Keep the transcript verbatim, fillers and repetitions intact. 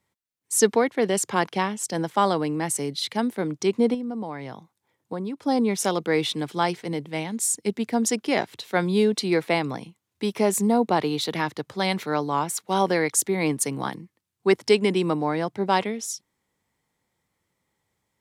Support for this podcast and the following message come from Dignity Memorial. When you plan your celebration of life in advance, it becomes a gift from you to your family, because nobody should have to plan for a loss while they're experiencing one. With Dignity Memorial Providers,